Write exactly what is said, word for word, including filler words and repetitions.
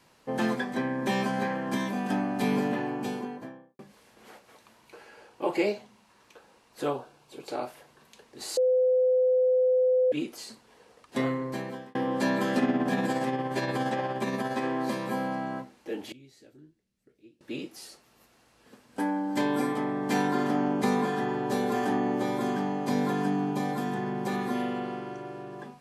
Okay, so starts off the beats. Then G seven for eight beats.